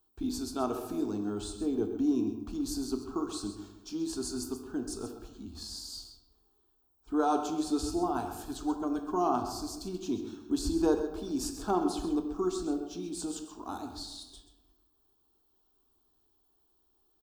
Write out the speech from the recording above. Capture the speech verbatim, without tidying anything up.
Peace is not a feeling or a state of being. Peace is a person. Jesus is the Prince of Peace. Throughout Jesus' life, his work on the cross, his teaching, we see that peace comes from the person of Jesus Christ.